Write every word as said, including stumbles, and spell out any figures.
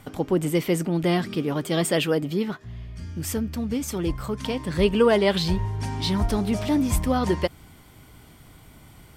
À propos des effets secondaires qui lui retiraient sa joie de vivre, nous sommes tombés sur les croquettes réglo allergie. J'ai entendu plein d'histoires de personnes